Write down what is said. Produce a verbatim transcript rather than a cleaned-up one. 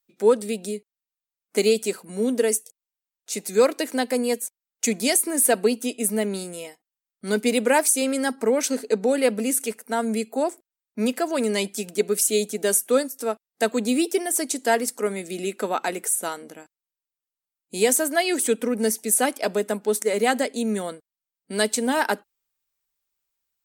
и подвиги. В-третьих, мудрость. В-четвертых, наконец, чудесные события и знамения. Но перебрав все имена прошлых и более близких к нам веков, никого не найти, где бы все эти достоинства так удивительно сочетались, кроме великого Александра. Я сознаю всю трудность писать об этом после ряда имен, начиная от